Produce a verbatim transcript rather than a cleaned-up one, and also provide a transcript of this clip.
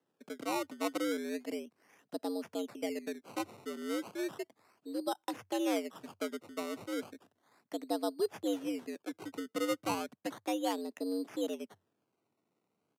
сказать добрые игры, потому что он тебя либо совсем не услышит, либо остановится, чтобы тебя услышать. Когда в обычной жизни учитель привыкает постоянно комментировать